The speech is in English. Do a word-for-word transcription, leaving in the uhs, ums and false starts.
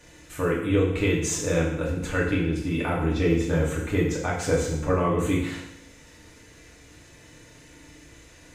for young kids. Um, I think thirteen is the average age now for kids accessing pornography.